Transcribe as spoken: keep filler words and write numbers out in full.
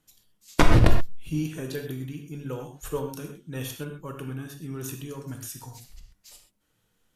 He has a degree in law from the National Autonomous University of Mexico.